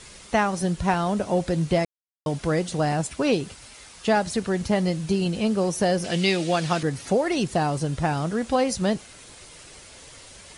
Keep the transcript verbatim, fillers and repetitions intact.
thousand pound open deck bridge last week. Job Superintendent Dean Ingle says a new one hundred forty thousand pound replacement